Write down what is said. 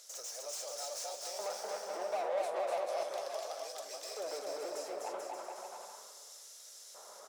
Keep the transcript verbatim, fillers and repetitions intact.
relacionadas ao tema de um balanço do tratamento em dois mil e vinte e cinco.